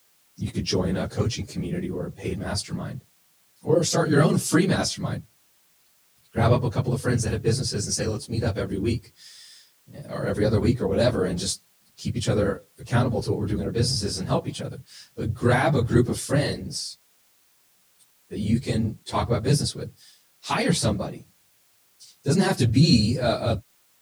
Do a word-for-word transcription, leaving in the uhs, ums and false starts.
You could join a coaching community or a paid mastermind, or start your own free mastermind. Grab up a couple of friends that have businesses and say, let's meet up every week or every other week or whatever, and just keep each other accountable to what we're doing in our businesses and help each other. But grab a group of friends that you can talk about business with. Hire somebody. It doesn't have to be a, a